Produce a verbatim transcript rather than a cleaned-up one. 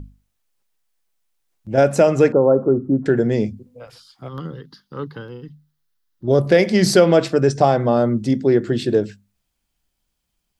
That sounds like a likely future to me. Yes. All right. Okay. Well, thank you so much for this time. I'm deeply appreciative.